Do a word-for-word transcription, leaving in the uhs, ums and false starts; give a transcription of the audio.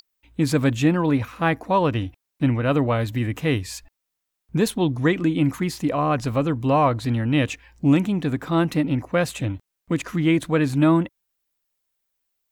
is of a generally high quality than would otherwise be the case. This will greatly increase the odds of other blogs in your niche linking to the content in question, which creates what is known